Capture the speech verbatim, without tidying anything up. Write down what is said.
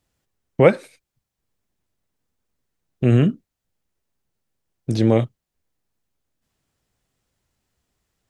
Ouais? Mhm. Dis-moi.